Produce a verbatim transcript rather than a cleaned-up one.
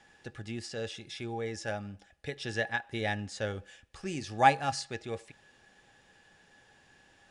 the producer. She she always um, pitches it at the end. So please write us with your feedback.